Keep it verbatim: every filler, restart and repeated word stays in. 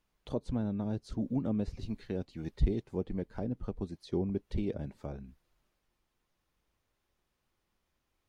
Trotz meiner nahezu unermesslichen Kreativität wollte mir keine Präposition mit T einfallen.